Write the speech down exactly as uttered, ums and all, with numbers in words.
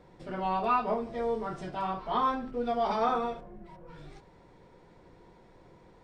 प्रभावा भवन्तो मक्षता पान्तु नमः।